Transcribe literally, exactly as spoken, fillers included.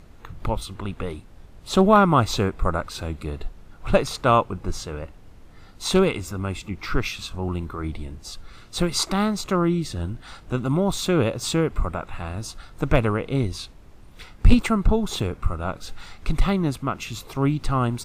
could possibly be. So why are my suet products so good? Well, let's start with the suet. Suet is the most nutritious of all ingredients, so it stands to reason that the more suet a suet product has, the better it is. Peter and Paul suet products contain as much as three times